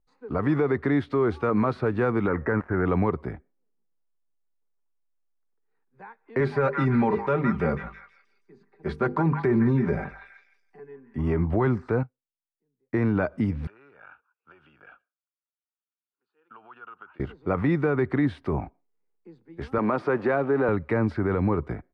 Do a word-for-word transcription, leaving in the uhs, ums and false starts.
La vida de Cristo está más allá del alcance de la muerte. Esa inmortalidad está contenida y envuelta en la idea de vida. Lo voy a repetir. La vida de Cristo está más allá del alcance de la muerte.